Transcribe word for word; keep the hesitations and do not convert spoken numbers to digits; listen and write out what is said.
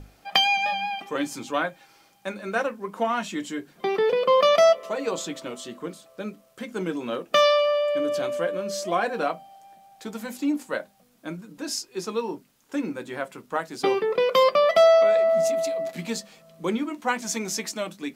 for instance, right? And, and that requires you to play your six note sequence, then pick the middle note in the tenth fret and then slide it up to the fifteenth fret. And th this is a little thing that you have to practice. So, uh, because when you've been practicing six notedly,